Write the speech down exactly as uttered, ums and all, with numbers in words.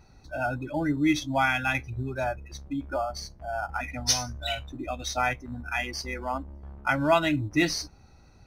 Uh, the only reason why I like to do that is because uh, I can run uh, to the other side in an I S A run. I'm running this